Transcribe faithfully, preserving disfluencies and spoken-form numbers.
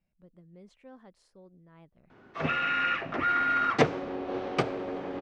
But the minstrel had sold neither.